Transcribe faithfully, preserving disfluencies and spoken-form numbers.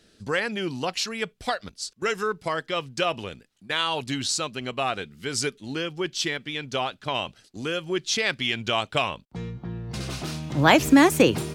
Brand new luxury apartments. River Park of Dublin. Now do something about it. Visit live with champion dot com. live with champion dot com. Life's messy.